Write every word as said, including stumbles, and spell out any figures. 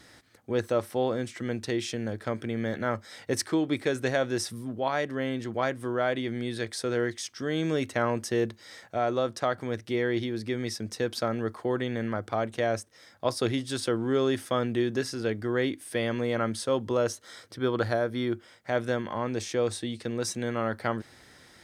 with a full instrumentation accompaniment. Now, it's cool because they have this wide range, wide variety of music, so they're extremely talented. Uh, I love talking with Gary. He was giving me some tips on recording in my podcast. Also, he's just a really fun dude. This is a great family, and I'm so blessed to be able to have you have them on the show so you can listen in on our conversation.